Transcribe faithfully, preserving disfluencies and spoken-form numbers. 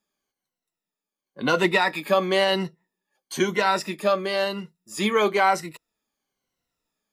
Another guy could come in. Two guys could come in. Zero guys could come in.